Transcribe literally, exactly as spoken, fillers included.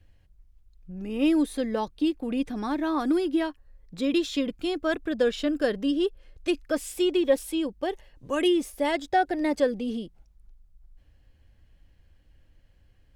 में उस लौह्की कुड़ी थमां र्हान होई गेआ जेह्ड़ी शिड़कें पर प्रदर्शन करदी ही ते कस्सी दी रस्सी उप्पर बड़ी सैह्जता कन्नै चलदी ही।